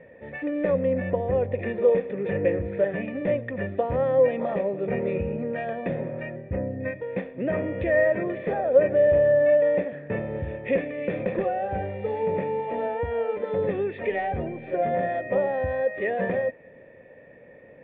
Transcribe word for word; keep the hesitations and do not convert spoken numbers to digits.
Não me importa que os outros pensem, nem que falem mal de mim, não. Não quero saber. E quando todos querem se bater.